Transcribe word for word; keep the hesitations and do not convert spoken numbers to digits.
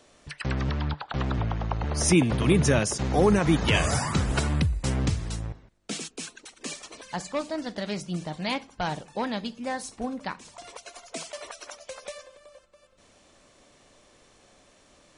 Sintonitzes Ona Bitlles. Escolta'ns a través d'internet per ona bitlles punt cat.